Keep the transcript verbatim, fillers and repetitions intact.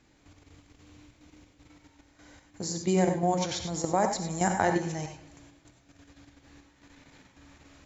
сбер можешь называть меня ариной